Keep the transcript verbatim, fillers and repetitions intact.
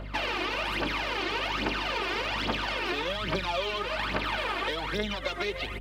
Señor senador Eugenio Capeche.